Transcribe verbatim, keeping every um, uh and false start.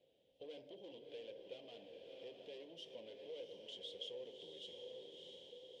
Olen puhunut teille tämän, ettei uskonne koetuksissa sortuisi.